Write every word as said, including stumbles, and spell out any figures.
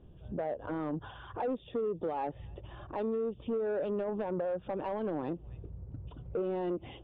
But um, I was truly blessed. I moved here in November from Illinois, and